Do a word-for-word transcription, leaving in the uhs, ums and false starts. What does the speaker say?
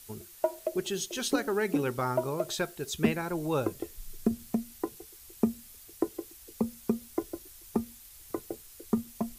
which is just like a regular bongo, except it's made out of wood.